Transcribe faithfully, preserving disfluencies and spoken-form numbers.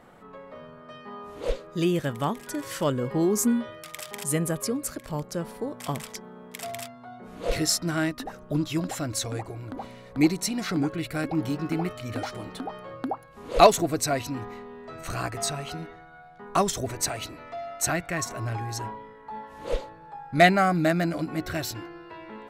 Leere Worte, volle Hosen, Sensationsreporter vor Ort. Christenheit und Jungfernzeugung. Medizinische Möglichkeiten gegen den Mitgliederschwund. Ausrufezeichen, Fragezeichen, Ausrufezeichen, Zeitgeistanalyse. Männer, Memmen und Mätressen.